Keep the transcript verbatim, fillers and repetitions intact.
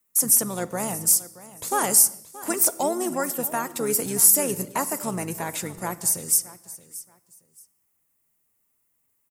and similar brands. Plus, Quince only works with factories that use safe and ethical manufacturing practices.